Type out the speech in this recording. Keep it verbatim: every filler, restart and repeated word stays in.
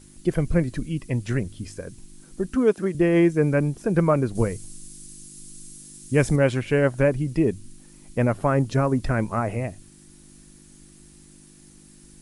"Give him plenty to eat and drink," he said, "for two or three days, and then send him on his way." Yes, Master Sheriff, that he did, and a fine jolly time I had.